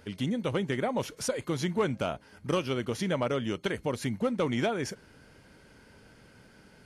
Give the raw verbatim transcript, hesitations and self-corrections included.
El quinientos veinte gramos, seis con cincuenta. Rollo de cocina Marolio, tres por cincuenta unidades,